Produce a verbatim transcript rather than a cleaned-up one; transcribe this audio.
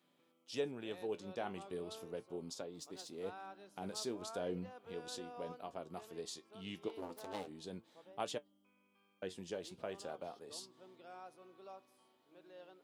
generally avoiding damage bills for Red Bull and Mercedes this year. And at Silverstone, he obviously went, I've had enough of this, you've got right to lose. And I actually had a conversation with Jason Plater about this.